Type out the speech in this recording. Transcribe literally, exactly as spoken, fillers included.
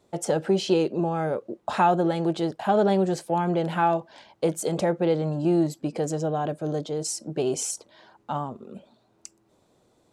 to appreciate more how the language is, how the language was formed and how it's interpreted and used, because there's a lot of religious based um,